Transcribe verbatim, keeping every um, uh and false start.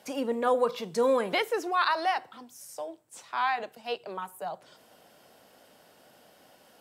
to even know what you're doing. This is why I left. I'm so tired of hating myself.